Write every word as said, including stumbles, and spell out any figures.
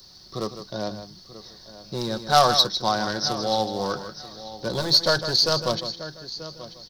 put a, uh, a power supply on it. It's a wall wart. But let me start this up.